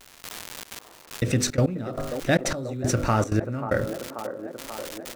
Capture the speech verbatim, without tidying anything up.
If it's going up, that tells you it's a positive number.